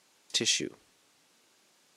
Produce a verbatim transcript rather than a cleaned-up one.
tissue.